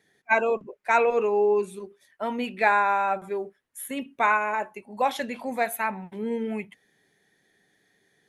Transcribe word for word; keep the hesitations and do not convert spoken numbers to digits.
caro- caloroso, amigável, simpático, gosta de conversar muito.